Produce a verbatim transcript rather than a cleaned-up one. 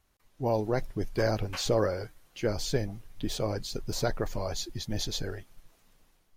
While racked with doubt and sorrow, Jacen decides that the sacrifice is necessary.